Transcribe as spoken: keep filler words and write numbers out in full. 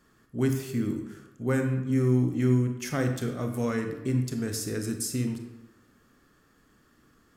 with you, when you you try to avoid intimacy, as it seems